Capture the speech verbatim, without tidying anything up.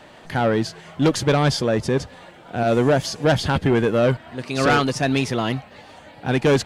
Carries. Looks a bit isolated. Uh, the ref's, ref's happy with it though. Looking so, around the ten metre line. And it goes